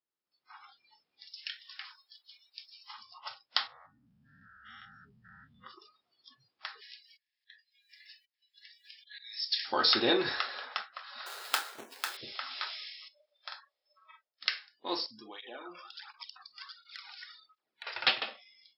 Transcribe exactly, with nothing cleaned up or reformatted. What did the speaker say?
Force it in. Most of the way down.